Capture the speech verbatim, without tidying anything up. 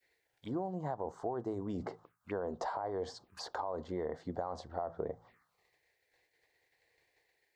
You only have a four-day week your entire college year if you balance it properly.